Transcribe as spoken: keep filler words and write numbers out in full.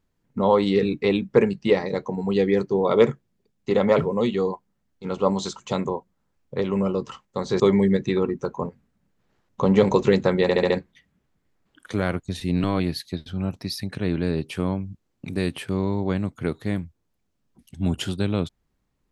¿no? Y él, él permitía, era como muy abierto, a ver, tírame algo, ¿no? Y yo, y nos vamos escuchando el uno al otro. Entonces estoy muy metido ahorita con, con John Coltrane también. Claro que sí, no, y es que es un artista increíble. De hecho, de hecho, bueno, creo que muchos de los